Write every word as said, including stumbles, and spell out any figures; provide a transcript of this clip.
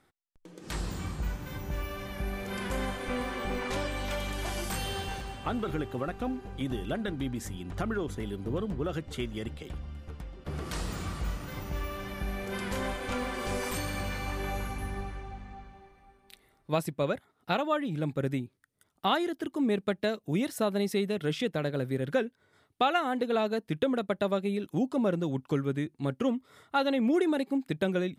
அன்பர்களுக்கு வணக்கம். இது லண்டன் பிபிசியின் தமிழோசையிலிருந்து வரும் உலகச் செய்தி அறிக்கை. வாசிப்பவர் அறவாழி இளம்பருதி. ஆயிரத்திற்கும் மேற்பட்ட உயர் சாதனை செய்த ரஷ்ய தடகள வீரர்கள் பல ஆண்டுகளாக திட்டமிடப்பட்ட வகையில் ஊக்கமருந்து உட்கொள்வது மற்றும் அதனை மூடிமறைக்கும் திட்டங்களில்